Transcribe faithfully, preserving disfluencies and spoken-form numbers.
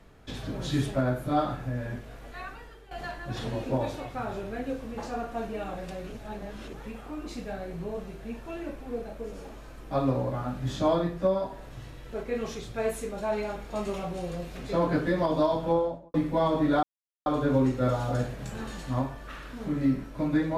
Si spezza e, e sono a posto. In questo caso è meglio cominciare a tagliare dai, dai piccoli, si dà i bordi piccoli oppure da quello là? Allora, di solito... Perché non si spezzi magari quando lavoro? Diciamo che prima o dopo, di qua o di là, lo devo liberare, no? Quindi con dei